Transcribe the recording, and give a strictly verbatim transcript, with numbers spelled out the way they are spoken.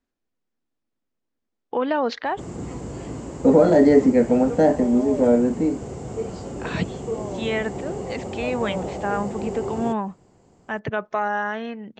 Hola, Oscar. Hola Jessica, ¿cómo estás? Tiempo sin saber de ti. Ay, cierto. Es que, bueno, estaba un poquito como atrapada en,